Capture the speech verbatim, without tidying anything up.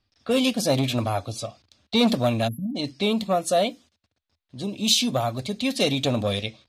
कहिलेको चाहिँ रिटर्न भएको छ टेन्थ भनिरहेको टेन्थमा चाहिँ जुन इस्यु भएको थियो त्यो चाहिँ रिटर्न भयो रे